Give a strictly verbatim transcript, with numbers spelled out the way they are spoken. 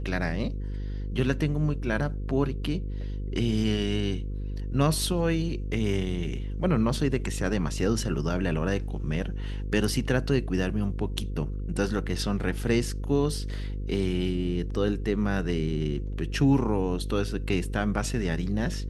clara, ¿eh? Yo la tengo muy clara porque eh, no soy, eh, bueno, no soy de que sea demasiado saludable a la hora de comer, pero sí trato de cuidarme un poquito. Entonces lo que son refrescos, eh, todo el tema de churros, todo eso que está en base de harinas,